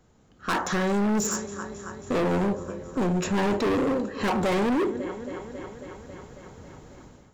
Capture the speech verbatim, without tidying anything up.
hard times, you know, and try to help them.